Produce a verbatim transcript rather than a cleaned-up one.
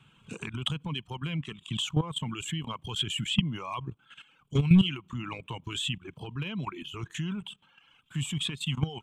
Le traitement des problèmes, quels qu'ils soient, semble suivre un processus immuable. On nie le plus longtemps possible les problèmes, on les occulte, puis successivement, au